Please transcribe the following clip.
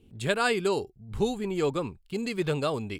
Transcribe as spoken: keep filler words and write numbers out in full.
ఝెరాయిలో భూ వినియోగం కింది విధంగా ఉంది.